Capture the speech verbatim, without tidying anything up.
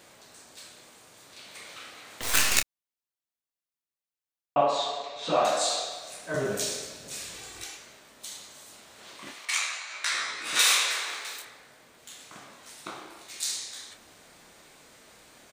Sides, everything.